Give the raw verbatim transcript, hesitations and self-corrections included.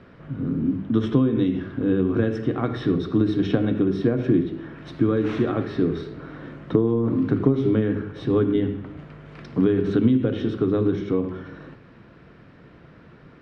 достойний в грецький аксіос, коли священники висвячують, співаючи аксіос, то також ми сьогодні, ви самі перші сказали, що